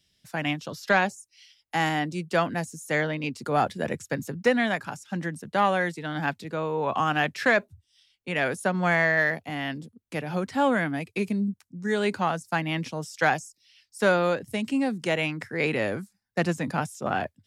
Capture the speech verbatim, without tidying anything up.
financial stress. And you don't necessarily need to go out to that expensive dinner that costs hundreds of dollars. You don't have to go on a trip, you know, somewhere and get a hotel room. Like, it can really cause financial stress. So thinking of getting creative, that doesn't cost a lot.